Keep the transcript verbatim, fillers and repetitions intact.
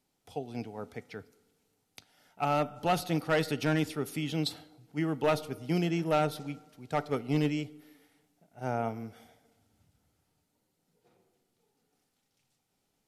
pulls into our picture. Uh, blessed in Christ, a journey through Ephesians. We were blessed with unity last week. We talked about unity. Um,